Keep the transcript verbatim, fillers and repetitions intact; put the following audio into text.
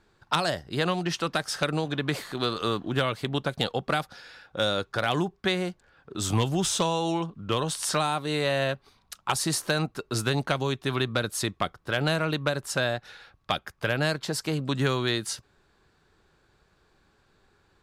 Ale jenom když to tak shrnu, kdybych udělal chybu, tak mě oprav. Kralupy, Znovu Soul, Dorost Slávie, asistent Zdeňka Vojty v Liberci, pak trenér Liberce, pak trenér Českých Budějovic,